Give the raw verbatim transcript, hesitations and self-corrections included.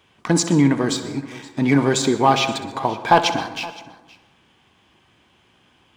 Princeton University and University of Washington called Patch Match.